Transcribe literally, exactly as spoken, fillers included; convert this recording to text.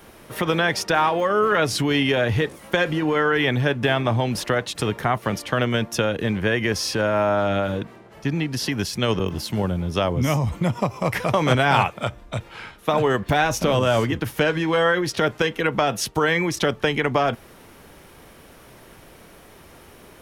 For the next hour, as we uh, hit February and head down the home stretch to the conference tournament uh, in Vegas. Uh, didn't need to see the snow, though, this morning as I was no, no. coming out. Thought we were past all that. We get to February, we start thinking about spring, we start thinking about